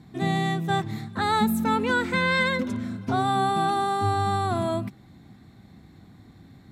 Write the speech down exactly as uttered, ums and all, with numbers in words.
Deliver us from your hand.